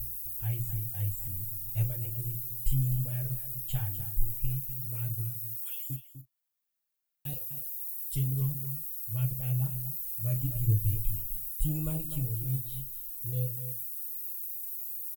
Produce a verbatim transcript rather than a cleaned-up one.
I C I C ema nigi ting' mar chano tuke mag chenro mag dala magibiro betie. Ting' mar chiwo mich ne